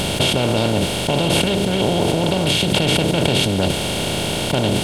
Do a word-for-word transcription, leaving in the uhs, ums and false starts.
Hani adam sürekli oradan bir şey keşfetme peşinde. Hani